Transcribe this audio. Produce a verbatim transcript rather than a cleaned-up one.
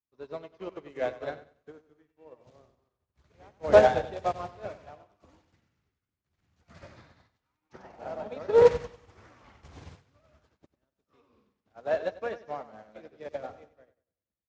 So there's only two of you guys then? Two, three, four. Oh, yeah. I by myself. Me too. Let, let's play smart, man. Let's yeah,